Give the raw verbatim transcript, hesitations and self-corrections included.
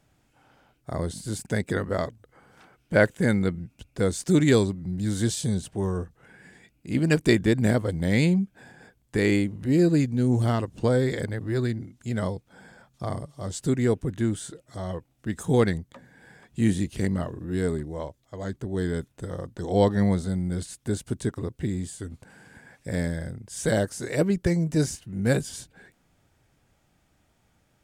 I was just thinking about back then the the studio musicians were, even if they didn't have a name, they really knew how to play, and they really, you know, uh, a studio produced uh, recording usually came out really well. I like the way that uh, the organ was in this this particular piece, and and sax, everything just messed.